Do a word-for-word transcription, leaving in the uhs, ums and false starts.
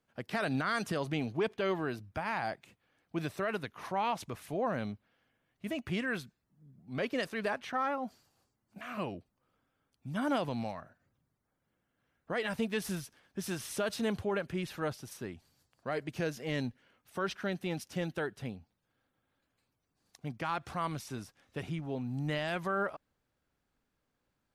a cat of nine tails being whipped over his back with the threat of the cross before him. You think Peter's making it through that trial? No, none of them are. Right? And I think this is this is such an important piece for us to see, right? Because in First Corinthians ten thirteen, I mean, God promises that he will never